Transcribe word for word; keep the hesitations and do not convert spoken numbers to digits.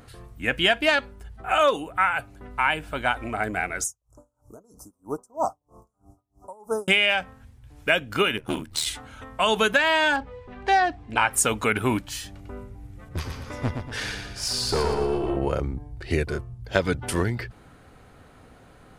Yep, yep, yep. Oh, uh, I've forgotten my manners. Let me give you a tour. Over here, the good hooch. Over there, the not so good hooch. So, I'm here to have a drink?